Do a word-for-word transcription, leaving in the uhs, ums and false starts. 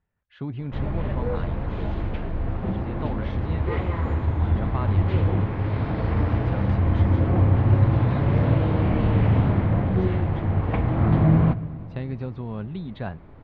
收听直播的方法也特别简单，直接到了时间，晚上八点之后，将进行直播。下一个叫做力战